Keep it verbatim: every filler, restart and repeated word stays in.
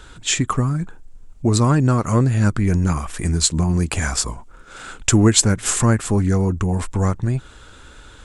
she cried. Was I not unhappy enough in this lonely castle, to which that frightful yellow dwarf brought me?